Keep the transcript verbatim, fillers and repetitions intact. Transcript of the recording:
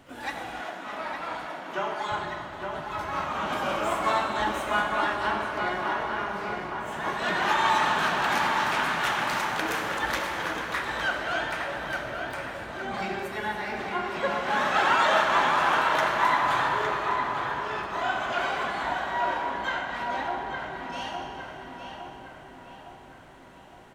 Don't want it. Don't want it. Smart left, smart right, left, smart right, He's gonna hate you.